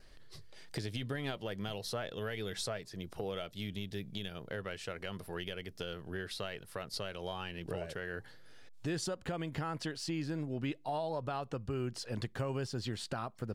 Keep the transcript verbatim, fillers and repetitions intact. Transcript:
Because if you bring up like metal sight, regular sights, and you pull it up, you need to, you know, everybody's shot a gun before. You got to get the rear sight, the front sight aligned, and you pull right. the trigger. This upcoming concert season will be all about the boots, and Tecovas is your stop for the